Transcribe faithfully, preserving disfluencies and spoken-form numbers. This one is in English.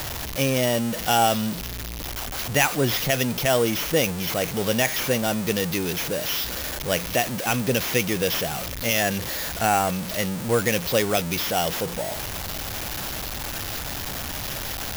And um, that was Kevin Kelly's thing. He's like, well, the next thing I'm going to do is this. Like, that, I'm going to figure this out. And, um, and we're going to play rugby-style football.